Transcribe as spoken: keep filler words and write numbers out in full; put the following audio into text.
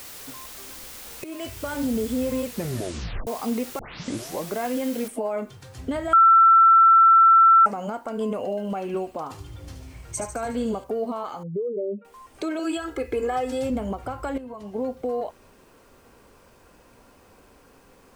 Pilit pang hinihirit ng Bongo ang Department of Agrarian Reform na lang sa mga Panginoong may lupa. Sakaling makuha ang dole, tuluyang pipilayin ng makakaliwang grupo